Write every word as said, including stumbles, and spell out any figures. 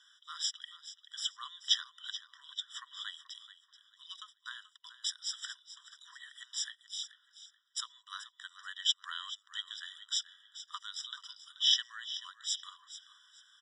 Lastly, this rum chaplet brought from Haiti. A lot of band boxes filled with queer insects. Some black and reddish brown big as eggs, others little and shimmering white spurs.